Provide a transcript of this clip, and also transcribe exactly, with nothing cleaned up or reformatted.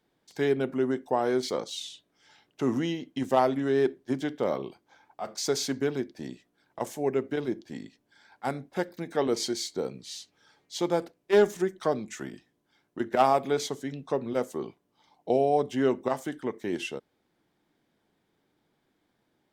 sustainably requires us to re-evaluate digital accessibility, affordability, and technical assistance so that every country, regardless of income level or geographic location,